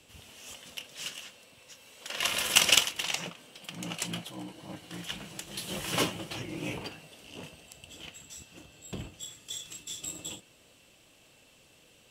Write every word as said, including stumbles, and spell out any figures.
That's all look like this.